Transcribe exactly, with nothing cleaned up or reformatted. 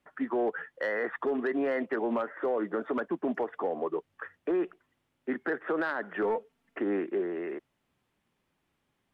è sconveniente come al solito, insomma è tutto un po' scomodo. E il personaggio che eh,